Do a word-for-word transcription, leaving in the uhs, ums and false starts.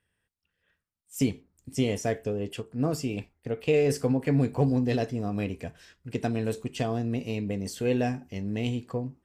Sí, sí, exacto. De hecho, no, sí, creo que es como que muy común de Latinoamérica, porque también lo he escuchado en, Me- en Venezuela, en México.